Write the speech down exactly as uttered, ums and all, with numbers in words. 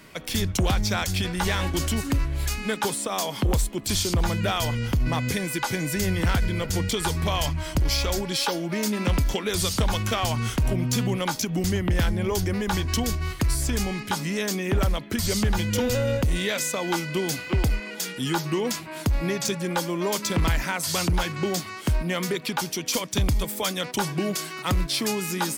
Kitu acha akili yangu tu, niko sawa, wasikutishe na madawa. Mapenzi penzini hadi napoteza power. Ushauri shaurini na mkoleza kama kawa. Kumtibu na mtibu mimi, aniloge mimi tu. Simu mpigieni ila napiga mimi tu. Yes I will do, you do. Nite jina lolote, my husband, my boo. Niambie kitu chochote nitafanya tu boo. I'm choosy,